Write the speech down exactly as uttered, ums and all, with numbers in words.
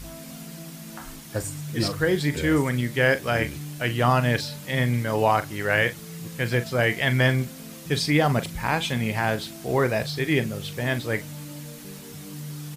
That's, it's know, crazy too yeah. when you get like a Giannis in Milwaukee, right? Because it's like, and then to see how much passion he has for that city and those fans, like